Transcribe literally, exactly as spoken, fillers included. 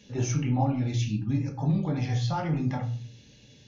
Tessuti molli residui è comunque necessario l'intervento.